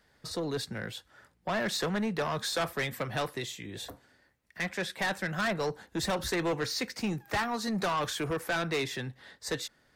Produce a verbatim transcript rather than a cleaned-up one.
So listeners, why are so many dogs suffering from health issues? Actress Katherine Heigl, who's helped save over sixteen thousand dogs through her foundation, said she